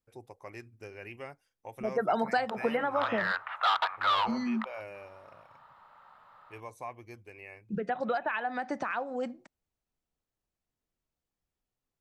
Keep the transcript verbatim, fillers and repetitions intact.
وتقاليد غريبة. هو في الأول وفي بتبقى الآخر مختلفة وكلنا إنسان. بشر. الموضوع امم بيبقى بيبقى صعب جدا يعني. بتاخد وقت على ما تتعود